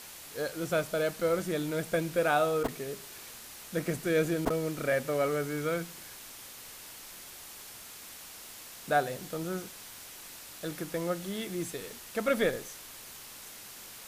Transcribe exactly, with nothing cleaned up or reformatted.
Eh, o sea, estaría peor si él no está enterado de que, de que estoy haciendo un reto o algo así, ¿sabes? Dale, entonces, el que tengo aquí dice, ¿qué prefieres?